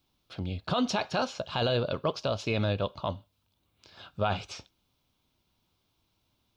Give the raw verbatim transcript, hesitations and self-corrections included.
from you. Contact us at hello at rockstar c m o dot com. Right.